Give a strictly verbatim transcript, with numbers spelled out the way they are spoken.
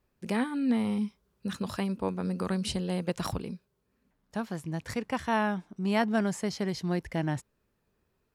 גם אנחנו חיים פה במגורים של בית החולים. טוב, אז נתחיל ככה מיד בנושא שלשמו התכנסת.